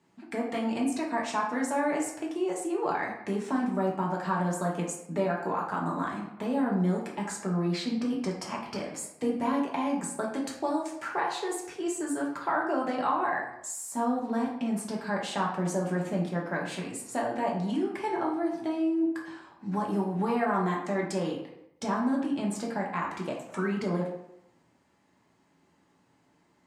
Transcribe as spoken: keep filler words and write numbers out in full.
Good thing Instacart shoppers are as picky as you are. They find ripe avocados like it's their guac on the line. They are milk expiration date detectives. They bag eggs like the twelve precious pieces of cargo they are. So let Instacart shoppers overthink your groceries so that you can overthink what you'll wear on that third date. Download the Instacart app to get free delivery.